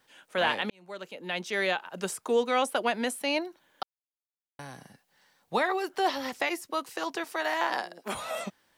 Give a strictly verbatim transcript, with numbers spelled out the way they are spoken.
for that. Right. I mean, we're looking at Nigeria, the schoolgirls that went missing. Uh, where was the Facebook filter for that?